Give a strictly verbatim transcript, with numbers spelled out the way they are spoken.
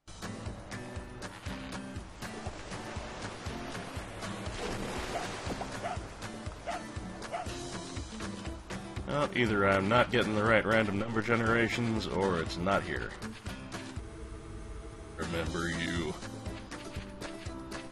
Well, either I'm not getting the right random number generations, or it's not here. Remember you.